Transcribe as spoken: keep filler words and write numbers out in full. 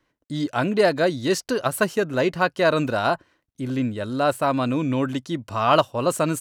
ಈ ಅಂಗ್ಡ್ಯಾಗ ಎಷ್ಟ್ ಅಸಹ್ಯದ್ ಲೈಟ್ ಹಾಕ್ಯಾರಂದ್ರ ಇಲ್ಲಿನ್ ಎಲ್ಲಾ ಸಾಮಾನು ನೋಡ್ಲಿಕ್ಕಿ ಭಾಳ ಹೊಲಸ್ ಅನಸ್ತಾವ.